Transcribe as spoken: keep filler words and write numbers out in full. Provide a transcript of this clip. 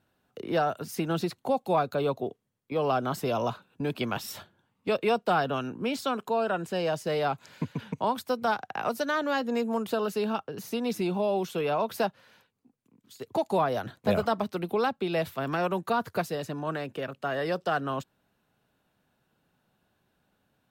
ja siinä on siis koko aika joku jollain asialla nykimässä. Jo, jotain on. Missä on koiran se ja se ja onko tota, ootko sä nähnyt äiti niitä mun sellaisia ha, sinisiä housuja? Onko sä se, koko ajan? Tätä tapahtui niin kuin läpi leffa ja mä joudun katkaiseen sen moneen kertaan ja jotain nousi.